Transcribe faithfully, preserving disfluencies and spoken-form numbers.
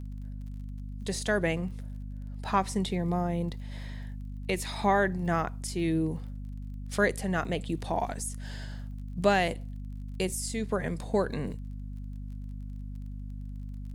disturbing pops into your mind, it's hard not to, for it to not make you pause. But it's super important